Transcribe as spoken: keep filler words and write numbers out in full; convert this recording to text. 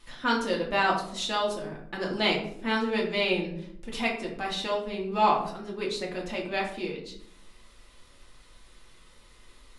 hunted about for shelter, and at length found a ravine protected by shelving rocks under which they could take refuge.